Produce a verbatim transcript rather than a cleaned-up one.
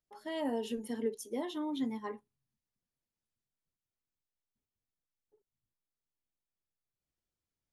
Après, euh, je vais me faire le petit-déj, hein, en général.